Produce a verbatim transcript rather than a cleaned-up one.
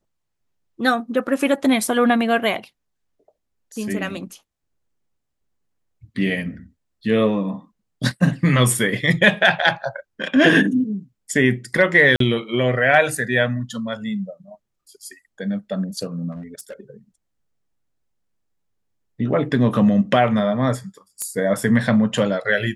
No, yo prefiero tener solo un amigo real, Sí, sinceramente. bien. Yo no sé. Sí, creo que lo, lo real sería mucho más lindo, ¿no? Entonces, sí, tener también solo un amigo estaría bien. Igual tengo como un par nada más, entonces se asemeja mucho a la realidad.